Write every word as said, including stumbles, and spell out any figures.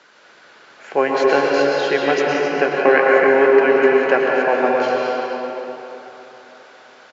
For instance, swimmers need the correct fuel to improve their performance.